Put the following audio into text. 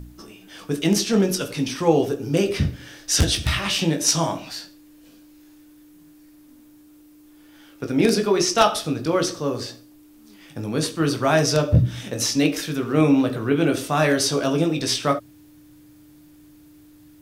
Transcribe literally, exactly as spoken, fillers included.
with instruments of control that make such passionate songs. But the music always stops when the doors close, and the whispers rise up and snake through the room like a ribbon of fire so elegantly destructive